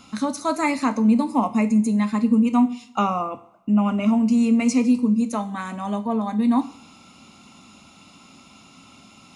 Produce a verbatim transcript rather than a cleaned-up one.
เข้าเข้าใจค่ะตรงนี้ต้องขออภัยจริงๆนะคะที่คุณพี่ต้องเอ่อนอนในห้องที่ไม่ใช่ที่คุณพี่จองมาเนาะแล้วก็ร้อนด้วยเนาะ